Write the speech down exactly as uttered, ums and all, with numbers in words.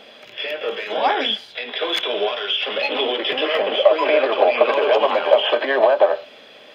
Tampa Bay waters and coastal waters from Englewood to Tarpon Springs are favorable for the development of severe weather.